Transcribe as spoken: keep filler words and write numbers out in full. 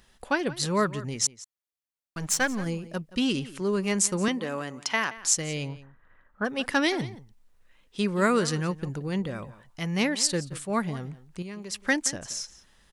quite absorbed in these, when suddenly a bee flew against the window and tapped, saying, "Let me come in." He rose and opened the window, and there stood before him the youngest princess.